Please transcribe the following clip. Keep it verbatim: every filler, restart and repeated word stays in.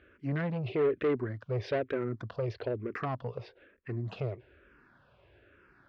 Uniting here at daybreak, they sat down at the place called Metropolis and encamped.